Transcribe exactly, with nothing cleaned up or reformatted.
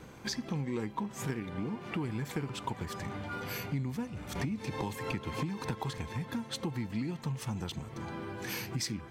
τον λαϊκό θρύλο του ελεύθερου σκοπευτή. Η νουβέλα αυτή τυπώθηκε το χίλια οκτακόσια δέκα στο βιβλίο των φαντασμάτων. Η